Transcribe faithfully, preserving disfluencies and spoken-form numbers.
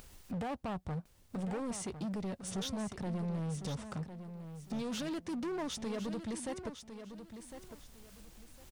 «Да, папа». В голосе Игоря слышна откровенная издевка. «Неужели ты думал, что я буду плясать под...